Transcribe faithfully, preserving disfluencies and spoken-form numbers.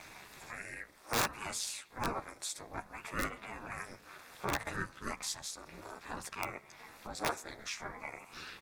the obvious relevance to what we're trying to do in healthcare access and healthcare was, I think, extraordinary.